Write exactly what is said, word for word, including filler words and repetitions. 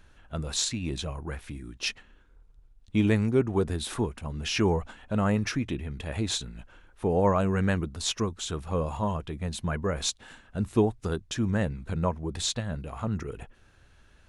and the sea is our refuge." He lingered with his foot on the shore, and I entreated him to hasten, for I remembered the strokes of her heart against my breast, and thought that two men cannot withstand a hundred.